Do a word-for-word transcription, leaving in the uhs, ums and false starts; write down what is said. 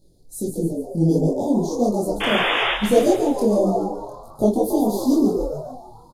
C'était numéro un, le choix des acteurs. Vous savez, quand, euh, quand on fait un film,